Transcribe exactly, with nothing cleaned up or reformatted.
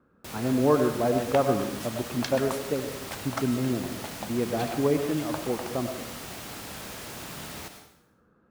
I am ordered by the government of the Confederate States to demand the evacuation of Fort Sumter.